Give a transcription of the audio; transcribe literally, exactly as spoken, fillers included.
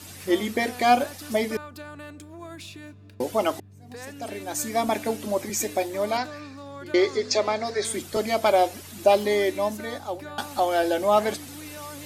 Felipe Ercar, bueno, esta renacida marca automotriz española que echa mano de su historia para darle nombre a, una, a la nueva versión